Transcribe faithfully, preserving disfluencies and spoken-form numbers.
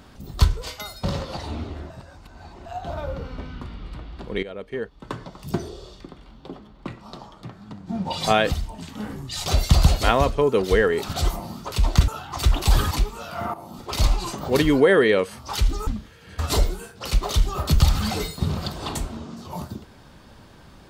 What do you got up here? Uh, Malapo the Wary. What are you wary of?